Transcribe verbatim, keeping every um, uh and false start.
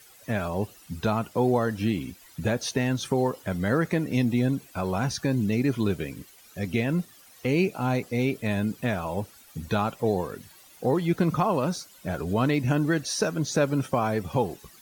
L dot org. That stands for American Indian Alaska Native Living. Again, A I A N L dot org. Or you can call us at one eight hundred seven seven five HOPE.